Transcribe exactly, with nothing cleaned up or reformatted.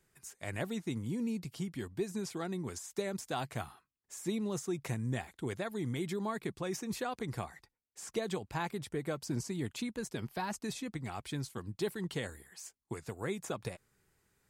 and everything you need to keep your business running with Stamps dot com. Seamlessly connect with every major marketplace and shopping cart. Schedule package pickups and see your cheapest and fastest shipping options from different carriers with rates up to